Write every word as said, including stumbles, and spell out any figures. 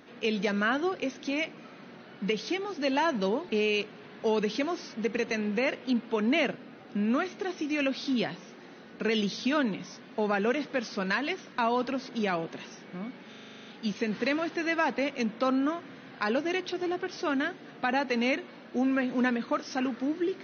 El llamado es que dejemos de lado eh, o dejemos de pretender imponer nuestras ideologías, religiones o valores personales a otros y a otras, ¿no? Y centremos este debate en torno a los derechos de la persona para tener un, una mejor salud pública